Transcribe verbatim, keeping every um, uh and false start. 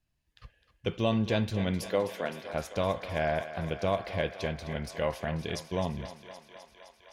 The blonde gentleman's girlfriend has dark hair and the dark-haired gentleman's girlfriend is blonde.